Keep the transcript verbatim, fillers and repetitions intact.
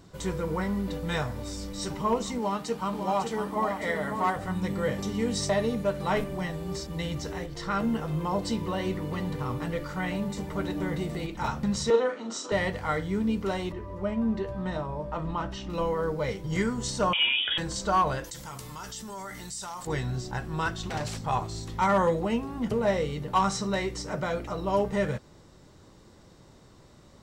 to the windmills. Suppose you want to pump water or air far from the grid. To use steady but light winds needs a ton of multi-blade wind pump and a crane to put it thirty feet up. Consider instead our uni-blade windmill of much lower weight. You so install it to pump much more in soft winds at much less cost. Our wing blade oscillates about a low pivot.